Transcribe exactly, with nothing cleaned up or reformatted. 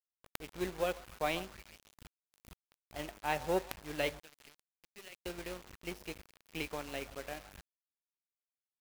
it will work fine, and I hope you like the video. If you like the video, please click on like button